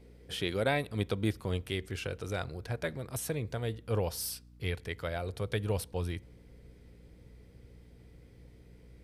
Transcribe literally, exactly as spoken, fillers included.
arány, amit a Bitcoin képviselt az elmúlt hetekben, az szerintem egy rossz értékajánlat volt, egy rossz pozíció.